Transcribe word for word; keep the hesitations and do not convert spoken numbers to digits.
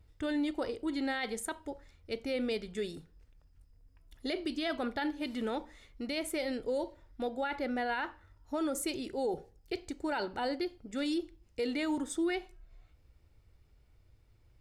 tolni ko e ujunaaje sappo e temedde joyi lebbi jeegom tan heddino nde C N O mo Guatemala hono C I O ƴetti kural balde joyi e lewru suwe